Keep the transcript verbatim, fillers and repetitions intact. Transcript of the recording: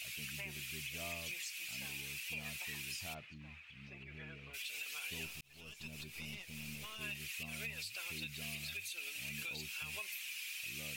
I think you did a good job. I know your fiance was happy. You know, you hear your soulful voice and everything singing your favorite song, Hey John, on the ocean. I love